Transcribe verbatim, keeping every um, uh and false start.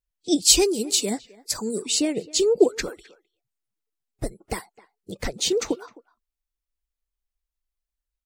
一千年前曾有仙人经过这里。笨蛋，你看清楚了。